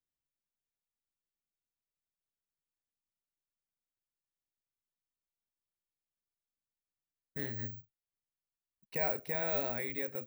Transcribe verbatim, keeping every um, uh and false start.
हम्म हम्म। क्या क्या आइडिया था